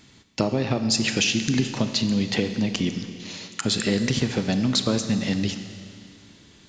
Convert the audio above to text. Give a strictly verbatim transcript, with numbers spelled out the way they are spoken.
Dabei haben sich verschiedentlich Kontinuitäten ergeben, also ähnliche Verwendungsweisen in ähnlichen